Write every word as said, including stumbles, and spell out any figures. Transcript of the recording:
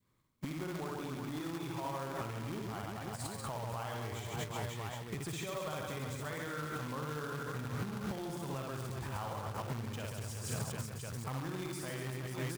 We've been working really hard on a new podcast called Violation. It's a show about James Rader, a murderer, and who pulls the levers of power, helping the justice system. I'm really excited.